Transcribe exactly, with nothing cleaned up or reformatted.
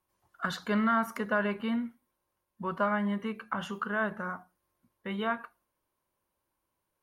Azken nahasketarekin, bota gainetik azukrea eta pellak